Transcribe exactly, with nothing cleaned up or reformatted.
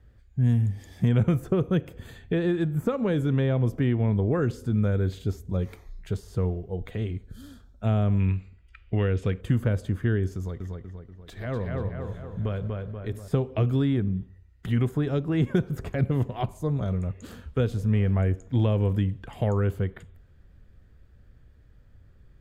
You know, so like it, in some ways it may almost be one of the worst in that it's just like just so okay. Um, whereas like Too Fast, Too Furious is like is like is like, is like terrible, terrible, terrible, terrible. But, but but it's so ugly and beautifully ugly. It's kind of awesome. I don't know, but that's just me and my love of the horrific